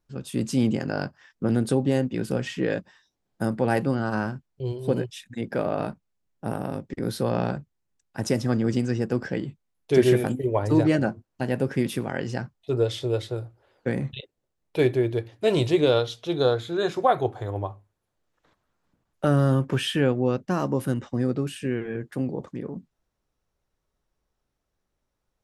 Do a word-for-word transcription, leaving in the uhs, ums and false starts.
说去近一点的伦敦周边，比如说是嗯、呃、布莱顿啊，嗯，或者是那个呃比如说啊剑桥、牛津这些都可以，对对对，就是反正去玩一下。周边的大家都可以去玩一下。是的，是的，是的，对。对对对。那你这个这个是认识外国朋友吗？嗯、呃不是，我大部分朋友都是中国朋友。